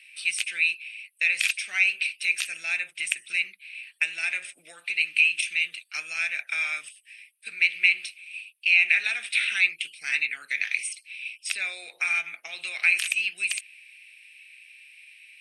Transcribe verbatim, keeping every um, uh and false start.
history that a strike takes a lot of discipline, a lot of work and engagement, a lot of commitment, and a lot of time to plan and organize. So um, although I see we